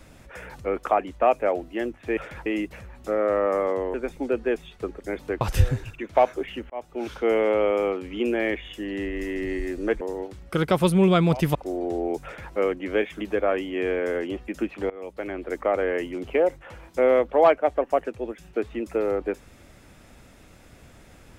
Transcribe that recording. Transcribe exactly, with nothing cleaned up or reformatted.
calitatea audienței uh, destul de des și se întâlnește și faptul, și faptul că vine și merge. Cred că a fost mult mai motivat cu uh, diversi lideri ai uh, instituțiilor europene, între care Juncker. Uh, probabil că asta îl face totuși să se simtă des